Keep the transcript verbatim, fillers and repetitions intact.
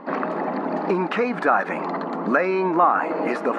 In cave diving, laying line is the